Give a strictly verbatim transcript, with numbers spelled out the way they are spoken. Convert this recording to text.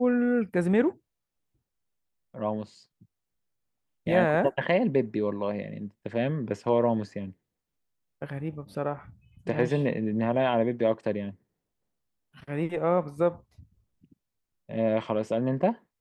قول كازيميرو. راموس. يعني كنت ياه. اتخيل بيبي والله، يعني انت فاهم، بس هو راموس يعني. غريبة بصراحة. تحس ان ماشي. ان هلاقي على بيبي اكتر يعني. غريبة اه بالظبط. آه خلاص، اسالني انت.